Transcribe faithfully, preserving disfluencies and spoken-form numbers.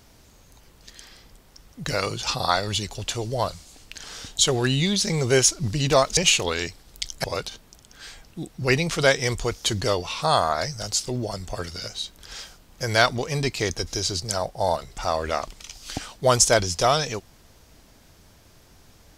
goes high or is equal to one. So we're using this b dot initially input, waiting for that input to go high. That's the one part of this, and that will indicate that this is now on, powered up. Once that is done, it